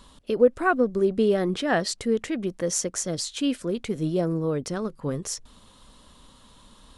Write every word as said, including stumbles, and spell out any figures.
It would probably be unjust to attribute this success chiefly to the young lord's eloquence.